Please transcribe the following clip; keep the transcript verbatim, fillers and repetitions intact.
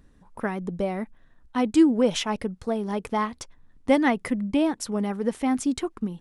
cried the bear. "I do wish I could play like that. Then I could dance whenever the fancy took me."